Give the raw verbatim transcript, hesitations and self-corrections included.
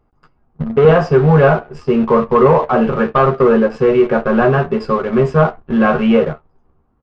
Bea Segura se incorporó al reparto de la serie catalana de sobremesa La Riera.